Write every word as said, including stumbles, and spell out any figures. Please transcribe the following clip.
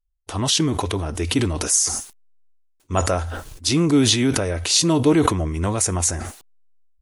楽しむことができるのです。また、神宮寺勇太や騎士の努力も見逃せません。